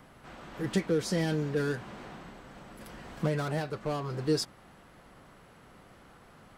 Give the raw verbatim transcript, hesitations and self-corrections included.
particular sander may not have the problem in the disc.